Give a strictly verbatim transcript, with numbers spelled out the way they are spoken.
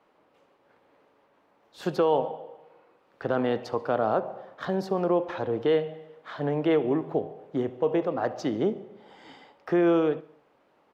수저, 그 다음에 젓가락 한 손으로 바르게 하는 게 옳고 예법에도 맞지. 그